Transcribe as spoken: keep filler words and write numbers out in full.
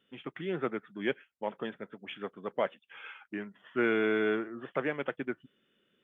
niż to klient zadecyduje, bo on koniec końców musi za to zapłacić. Więc yy, zostawiamy takie decyzje